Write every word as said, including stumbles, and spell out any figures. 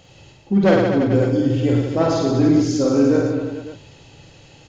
Coude à coude, ils firent face au demi-solde.